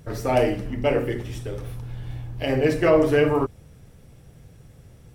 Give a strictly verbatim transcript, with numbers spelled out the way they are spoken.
say you better fix your stuff. And this goes every